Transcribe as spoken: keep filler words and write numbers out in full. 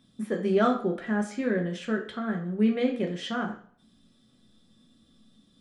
that the elk will pass here in a short time and we may get a shot.